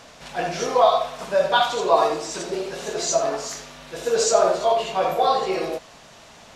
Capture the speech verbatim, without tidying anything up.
and drew up their battle lines to meet the Philistines. The Philistines occupied one hill